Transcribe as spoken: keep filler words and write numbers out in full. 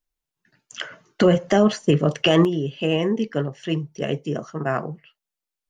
Dyweda wrthi fod gen i hen ddigon o ffrindiau diolch yn fawr.